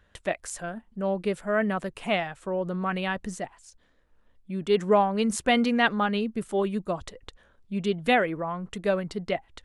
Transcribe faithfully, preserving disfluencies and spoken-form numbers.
vex her, nor give her another care for all the money I possess. You did wrong in spending that money before you got it. You did very wrong to go into debt.